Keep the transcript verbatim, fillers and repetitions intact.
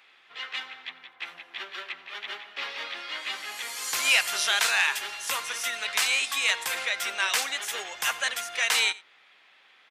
Лето, жара, солнце сильно греет, выходи на улицу, оторви скорей.